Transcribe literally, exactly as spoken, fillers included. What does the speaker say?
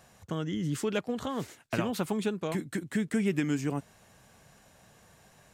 disent il faut de la contrainte, sinon Alors, ça ne fonctionne pas. Que, que, que, qu'il y ait des mesures